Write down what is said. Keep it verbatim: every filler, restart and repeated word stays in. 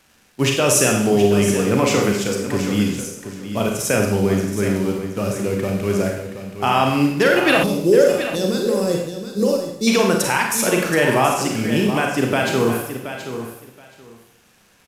which does sound more legally. I'm not sure if it's just because it is, but it sounds more legal with Dice the No Kind Toys Act. Um, they're in a bit of war. Now, Matt and I, not big on the tax. I did creative arts at uni. Matt did a bachelor of